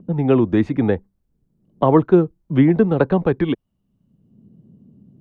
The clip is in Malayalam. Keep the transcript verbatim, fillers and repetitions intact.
നിങ്ങൾ ഉദ്ദേശിക്കുന്നേ? അവൾക്ക് വീണ്ടും നടക്കാൻ പറ്റില്ലേ?